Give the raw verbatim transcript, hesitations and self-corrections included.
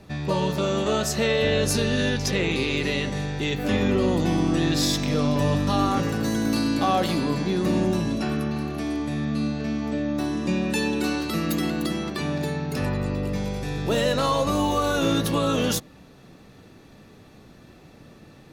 Both of us hesitating. If you don't risk your heart, are you immune? When all the words were